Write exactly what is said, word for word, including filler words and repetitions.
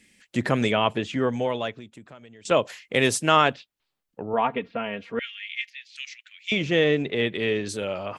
to come to the office, you are more likely to come in yourself. And it's not rocket science, really. It's, it's social cohesion. It is uh,